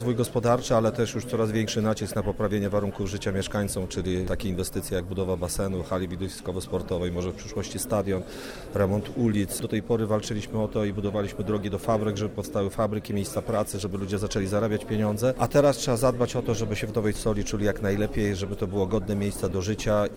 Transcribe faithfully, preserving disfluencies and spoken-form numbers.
Rozwój gospodarczy, ale też już coraz większy nacisk na poprawienie warunków życia mieszkańcom, czyli takie inwestycje jak budowa basenu, hali widowiskowo-sportowej, może w przyszłości stadion, remont ulic. Do tej pory walczyliśmy o to i budowaliśmy drogi do fabryk, żeby powstały fabryki, miejsca pracy, żeby ludzie zaczęli zarabiać pieniądze. A teraz trzeba zadbać o to, żeby się w Nowej Soli czuli jak najlepiej, żeby to było godne miejsce do życia.